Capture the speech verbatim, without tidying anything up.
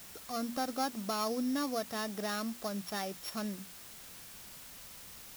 अन्तर्गत बाउन्न वटा ग्राम पञ्चायत छन्।